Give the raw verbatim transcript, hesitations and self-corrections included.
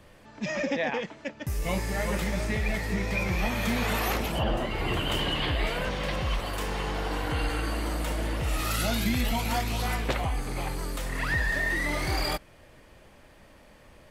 Yeah. Both drivers going to stay next to each other. One, two, one vehicle outside the box.